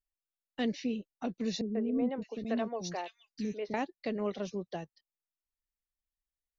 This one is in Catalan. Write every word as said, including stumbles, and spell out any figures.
En fi, el procediment em costarà molt car, més car que no el resultat.